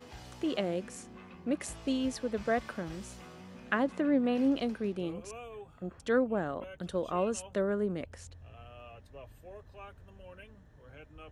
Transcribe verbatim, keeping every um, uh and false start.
the eggs, mix these with the breadcrumbs, add the remaining ingredients, and stir well until all is thoroughly mixed. Uh, it's about four o'clock in the morning. We're heading up